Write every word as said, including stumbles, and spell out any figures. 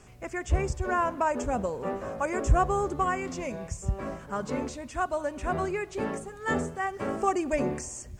If you're chased around by trouble, or you're troubled by a jinx, I'll jinx your trouble and trouble your jinx in less than forty winks.